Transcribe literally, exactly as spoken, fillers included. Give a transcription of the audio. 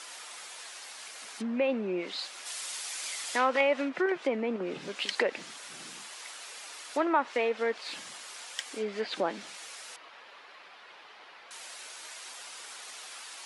Menus. Now they have improved their menus, which is good. One of my favorites is this one.